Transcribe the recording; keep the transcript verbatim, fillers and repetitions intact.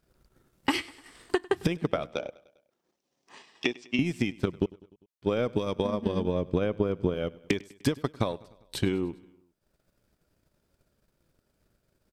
Think about that. It's easy to blah, blah, blah, blah, blah, blah, blah, blah, blah. It's difficult to